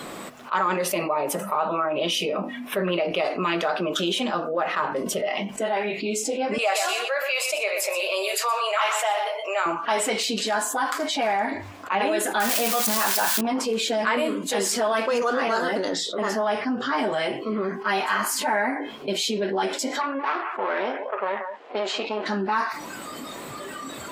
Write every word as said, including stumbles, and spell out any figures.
I don't understand why it's a problem or an issue for me to get my documentation of what happened today. Did I refuse to give it? Yes, you refused to give it to me, and you told me no. I said no. I said she just left the chair. I was unable to have documentation I didn't just, until I wait, compile let me, let me finish. Okay. Until I compile it. Mm-hmm. I asked her if she would like to come back for it. Okay. Then she can come back